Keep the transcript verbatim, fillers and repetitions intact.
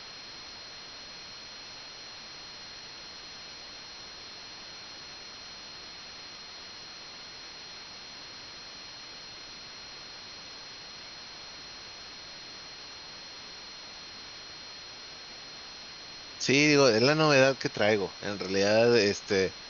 Sí, digo, es la novedad que traigo. En realidad, este,